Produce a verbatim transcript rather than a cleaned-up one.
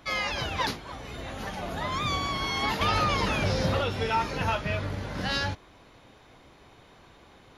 Hello, sweetheart. Can I help you? Uh